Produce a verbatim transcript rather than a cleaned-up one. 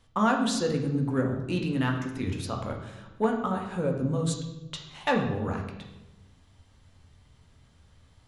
I was sitting in the grill eating an after-theatre supper when I heard the most terrible racket.